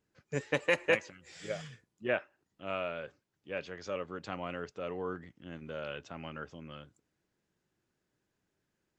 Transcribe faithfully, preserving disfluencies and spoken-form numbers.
Thanks, man. Yeah. Yeah. Uh, yeah. Check us out over at timeline earth dot org and uh, Timeline Earth on the